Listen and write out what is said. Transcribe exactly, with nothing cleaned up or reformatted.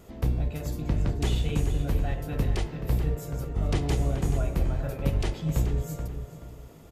I guess because of the shape and the fact that it, it fits as a puzzle, and like, am I gonna make pieces